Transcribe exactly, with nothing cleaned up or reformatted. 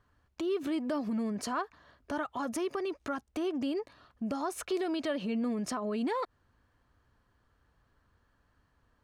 ती वृद्ध हुनुहुन्छ तर अझै पनि प्रत्येक दिन दस किलोमिटर हिँड्नुहुन्छ होइन?